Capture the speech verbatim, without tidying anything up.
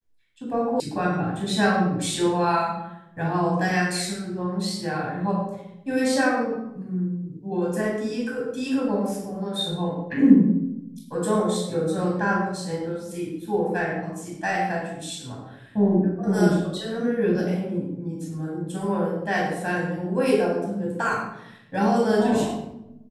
就包括习惯吧，就像午休啊，然后大家吃的东西啊，然后因为像嗯，我在第一个第一个公司工作的时候，我中午是有时候大部分时间都是自己做饭，然后自己带饭去吃嘛。然后呢，嗯嗯，首先他们就觉得，哎，你你怎么你中国人带的饭那个味道就特别大，然后呢，就是。哦